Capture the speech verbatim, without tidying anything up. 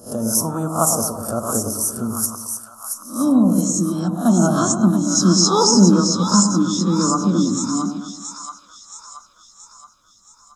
みたいな、そういうパスタとかってあったりするんですか？そうですね。やっぱりパスタも、そのソースによってパスタの種類を分けるんですね。